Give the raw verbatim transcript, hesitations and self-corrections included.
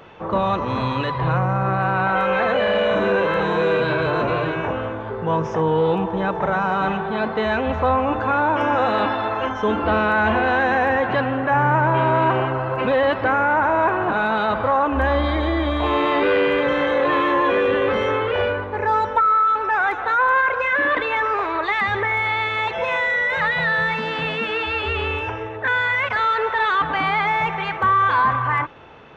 conในทางมองโสมพยาปราณพยาแตงสองข้าสมตาจันดาเมตตาพร้อมในรูปมองโดยสอดยาเรียงและเมฆใหญ่ไอออนกระเปกริบาลแผ่น